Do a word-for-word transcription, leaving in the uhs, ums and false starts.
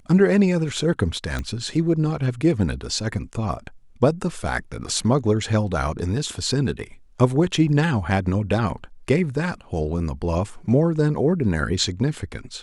Under any other circumstances, he would not have given it a second thought, but the fact that the smugglers held out in this vicinity, of which he now had no doubt, gave that hole in the bluff more than ordinary significance.